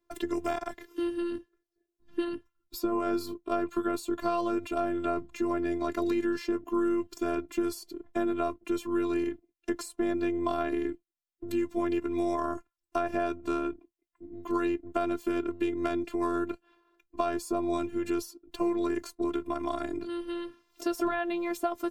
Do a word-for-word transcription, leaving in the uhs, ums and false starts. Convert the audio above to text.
have to go back. So as I progressed through college, I ended up joining like a leadership group that just ended up just really expanding my viewpoint even more. I had the great benefit of being mentored by someone who just totally exploded my mind. Mm-hmm. So surrounding yourself with